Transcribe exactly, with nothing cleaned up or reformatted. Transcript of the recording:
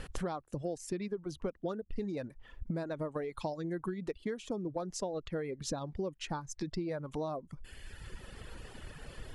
Throughout the whole city, there was but one opinion. Men of every calling agreed that here shone the one solitary example of chastity and of love.